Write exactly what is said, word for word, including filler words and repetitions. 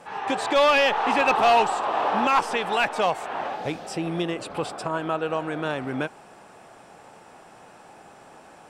Could score here, he's at the post. Massive let-off. eighteen minutes plus time added on remain. Remember